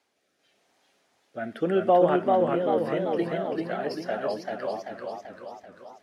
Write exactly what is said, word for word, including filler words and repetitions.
Beim Tunnelbau hat man mehrere Fähnlinge aus der Eiszeit ausgegraben.